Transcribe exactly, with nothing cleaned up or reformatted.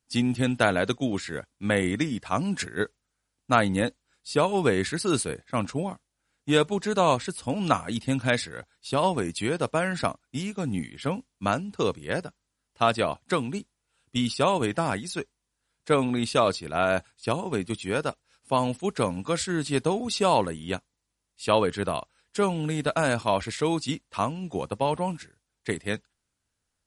今天带来的故事《美丽糖纸》。那一年，小伟十四岁，上初二。也不知道是从哪一天开始，小伟觉得班上一个女生蛮特别的，她叫郑丽，比小伟大一岁。郑丽笑起来，小伟就觉得仿佛整个世界都笑了一样。小伟知道郑丽的爱好是收集糖果的包装纸。这天，